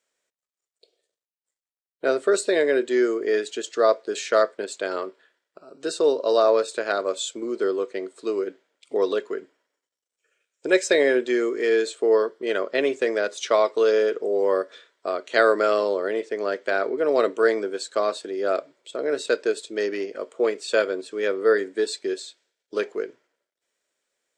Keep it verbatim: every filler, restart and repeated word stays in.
Now the first thing I'm going to do is just drop this sharpness down. Uh, this will allow us to have a smoother looking fluid or liquid. The next thing I'm going to do is for you know anything that's chocolate or uh, caramel or anything like that, we're going to want to bring the viscosity up. So I'm going to set this to maybe a zero point seven so we have a very viscous liquid.